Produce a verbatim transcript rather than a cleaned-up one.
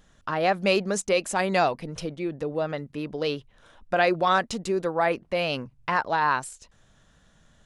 "I have made mistakes, I know," continued the woman feebly, "but I want to do the right thing, at last."